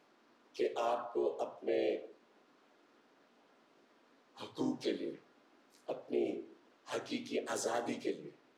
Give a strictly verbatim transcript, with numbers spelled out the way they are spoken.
कि आपको अपने हकूक के लिए, अपनी हकीकी आज़ादी के लिए